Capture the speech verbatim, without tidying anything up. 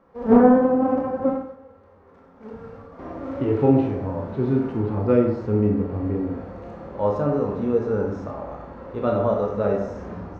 野蜂群哦，就是筑巢在生命的旁边的。哦，像这种机会是很少啦，一般的话都是在